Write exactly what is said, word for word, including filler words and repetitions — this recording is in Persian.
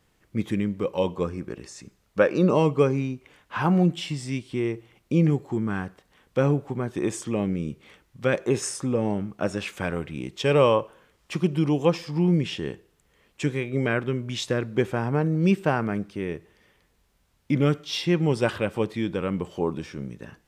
میتونیم به آگاهی برسیم و این آگاهی همون چیزی که این حکومت و حکومت اسلامی و اسلام ازش فراریه. چرا؟ چون که دروغاش رو میشه، چون که اگه مردم بیشتر بفهمن میفهمن که اینا چه مزخرفاتی رو دارن به خوردشون میدن.